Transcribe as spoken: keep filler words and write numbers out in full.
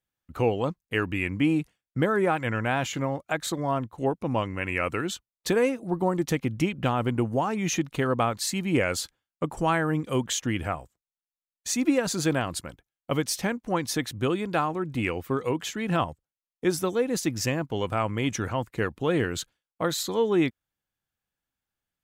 Cola, Airbnb, Marriott International, Exelon Corp, among many others. Today, we're going to take a deep dive into why you should care about C V S acquiring Oak Street Health. CVS's announcement of its ten point six billion dollars deal for Oak Street Health is the latest example of how major healthcare players are slowly